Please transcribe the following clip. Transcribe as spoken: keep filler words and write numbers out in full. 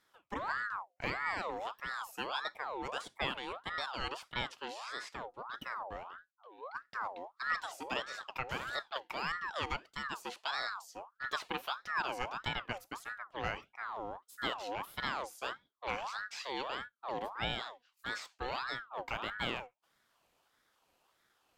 Eu reconheci ela como uma das quarenta melhores práticas de gestão pública. Muitas cidades acabaram replicando e adaptando essas práticas. Muitas prefeituras adotaram a participação popular. Cidades na França, na Argentina, na Uruguai, na Espanha ou Canadá.